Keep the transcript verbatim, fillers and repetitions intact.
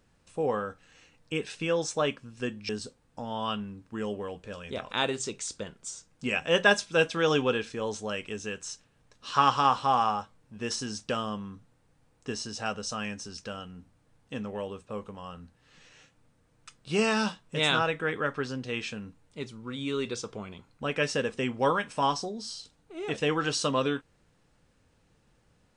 Four, it feels like the is on real world paleontology. Yeah, at its expense. Yeah, it, that's that's really what it feels like. Is it's ha ha ha. This is dumb. This is how the science is done in the world of Pokemon. Yeah, it's yeah. not a great representation. It's really disappointing. Like I said, if they weren't fossils, yeah. if they were just some other